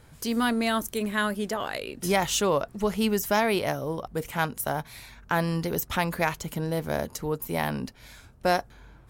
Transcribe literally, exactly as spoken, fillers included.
Do you mind me asking how he died? Yeah, sure. Well, he was very ill with cancer, and it was pancreatic and liver towards the end. But